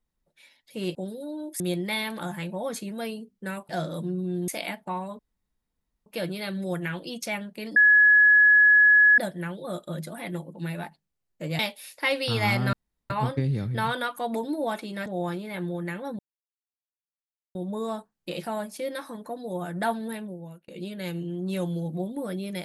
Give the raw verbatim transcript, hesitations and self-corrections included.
Thì cũng miền Nam ở thành phố Hồ Chí Minh nó ở sẽ có kiểu như là mùa nóng y chang cái đợt nóng ở ở chỗ Hà Nội của mày vậy. Kiểu như vậy. Thay vì là nó À, nó ok, hiểu hiểu. nó nó có bốn mùa thì nó mùa như là mùa nắng và mùa mưa vậy thôi, chứ nó không có mùa đông hay mùa kiểu như là nhiều mùa bốn mùa như này.